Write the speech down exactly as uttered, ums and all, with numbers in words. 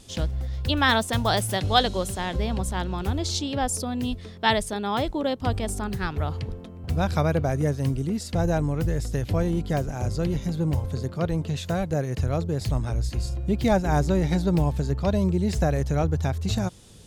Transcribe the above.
شد. این مراسم با استقبال گسترده مسلمانان شیعی و سنی و رسانه‌های گروه پاکستان همراه بود. و خبر بعدی از انگلیس و در مورد استعفای یکی از اعضای حزب محافظه‌کار این کشور در اعتراض به اسلام هراسی است. یکی از اعضای حزب محافظه‌کار انگلیس در اعتراض به تفتیش